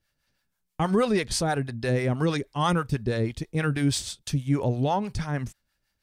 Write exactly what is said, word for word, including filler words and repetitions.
I'm really excited today. I'm really honored today to introduce to you a longtime